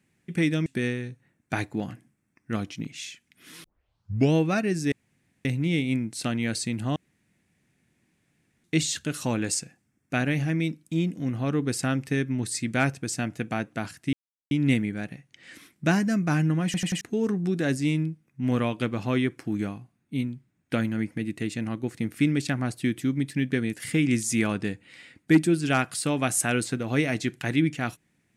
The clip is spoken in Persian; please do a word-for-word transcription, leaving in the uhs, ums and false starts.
پیدا به بگوان راجنیش. باور ذهنی این سانیاسین ها عشق خالصه، برای همین این اونها رو به سمت مصیبت، به سمت بدبختی نمیبره. بعدم برنامه‌اش پر بود از این مراقبه های پویا، این داینامیک مدیتیشن ها. گفتیم فیلمش هم هست تو یوتیوب، میتونید ببینید، خیلی زیاده. به جز رقصا و سر و صداهای عجیب غریبی که